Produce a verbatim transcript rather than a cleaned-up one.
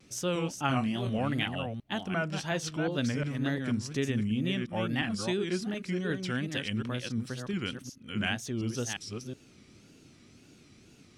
So, I'm Neil Morning Owl. At the Madras High School, the Native American Student Union, or NATSU, is making a return to in-person for students. NATSU is a